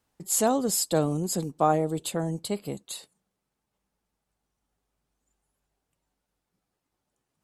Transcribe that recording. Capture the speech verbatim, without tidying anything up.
I'd sell the stones and buy a return ticket.